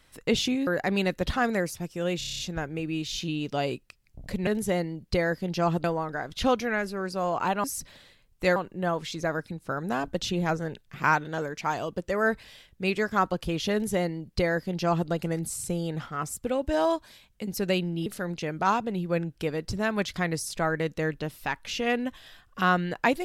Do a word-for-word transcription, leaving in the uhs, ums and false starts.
issue. Or, I mean, at the time there was speculation that maybe she like couldn't, and Derek and Jill had no longer have children as a result. I don't They don't know if she's ever confirmed that, but she hasn't had another child. But there were major complications, and Derek and Jill had like an insane hospital bill. And so they need from Jim Bob, and he wouldn't give it to them, which kind of started their defection. Um, I think